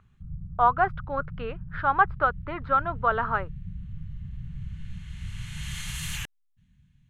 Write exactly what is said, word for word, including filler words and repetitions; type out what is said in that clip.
August কোঁৎকে সমাজতত্ত্বের জনক বলা হয়।